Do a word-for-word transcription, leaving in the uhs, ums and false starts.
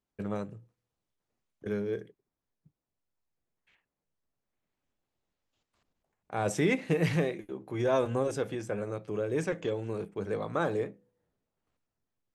hermano. Pero, eh, así, cuidado, no desafíes a la naturaleza que a uno después le va mal, ¿eh?